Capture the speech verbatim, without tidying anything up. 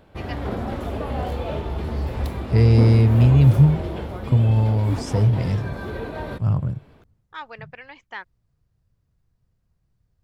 Eh, mínimo como seis meses, más o menos. Ah, bueno, pero no es tanto.